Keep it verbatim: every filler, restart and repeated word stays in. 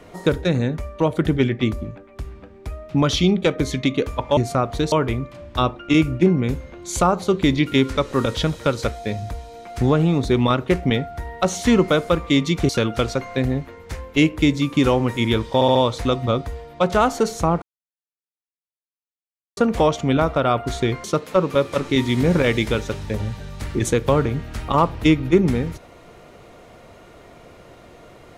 करते हैं प्रॉफिटेबिलिटी की। मशीन कैपेसिटी के हिसाब से अकॉर्डिंग आप एक दिन में सात सौ केजी टेप का प्रोडक्शन कर सकते हैं, वहीं उसे मार्केट में अस्सी रुपए पर केजी के सेल कर सकते हैं। एक केजी की रॉ मटेरियल कॉस्ट लगभग पचास से साठ कॉस्ट मिलाकर आप उसे सत्तर रुपए पर केजी में रेडी कर सकते हैं। इस अकॉर्डिंग आप एक दिन में